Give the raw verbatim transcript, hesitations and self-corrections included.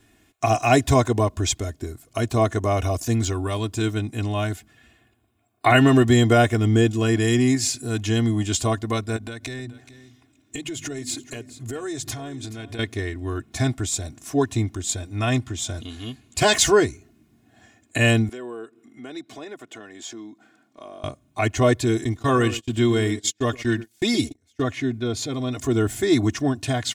Uh, I talk about perspective. I talk about how things are relative in, in life. I remember being back in the mid, late eighties, uh, Jim, we just talked about that decade. Interest rates at various times in that decade were ten percent, fourteen percent, nine percent, mm-hmm. tax-free. And there were many plaintiff attorneys who uh, I tried to encourage to do a structured fee, structured uh, settlement for their fee, which weren't tax